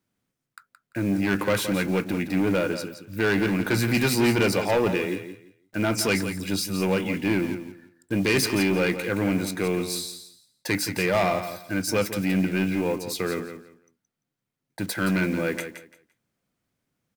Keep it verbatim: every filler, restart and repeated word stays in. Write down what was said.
And your question, like, what do we do with that, is a very good one. Because if you just leave it as a holiday, and that's like just the what you do, then basically like everyone just goes, takes a day off, and it's left to the individual to sort of determine like